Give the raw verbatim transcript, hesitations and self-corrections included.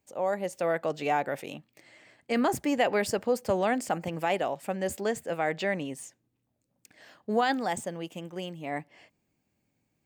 or historical geography. It must be that we're supposed to learn something vital from this list of our journeys. One lesson we can glean here